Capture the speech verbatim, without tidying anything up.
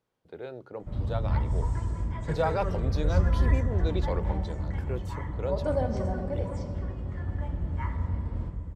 들은 그런 부자가 아니고 부자가 검증한 피비분들이 저를 검증한 그렇죠. 그런 어떤 사람 재산은 그랬지.